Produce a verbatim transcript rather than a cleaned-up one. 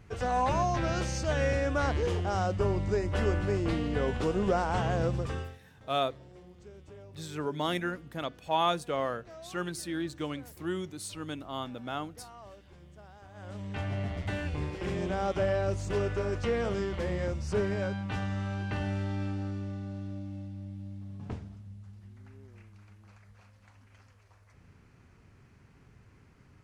It's all the same. I don't think you and me are gonna rhyme. Uh, just as a reminder, we kind of paused our sermon series going through the Sermon on the Mount. Now that's what the jelly man said.